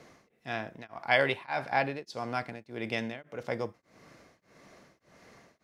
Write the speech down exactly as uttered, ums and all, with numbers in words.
Uh, now I already have added it, so I'm not going to do it again there. But if I go